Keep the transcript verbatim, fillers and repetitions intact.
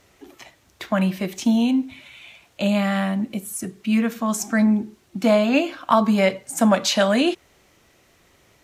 twenty fifteen, and it's a beautiful spring day, albeit somewhat chilly.